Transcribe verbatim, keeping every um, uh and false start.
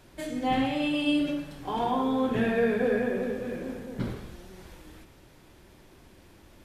His name on earth.